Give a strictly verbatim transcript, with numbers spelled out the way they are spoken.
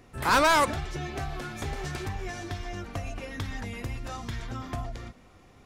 I'm out.